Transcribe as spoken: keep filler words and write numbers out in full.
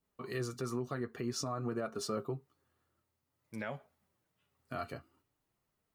is it? Does it look like a peace sign without the circle? No. Oh, okay.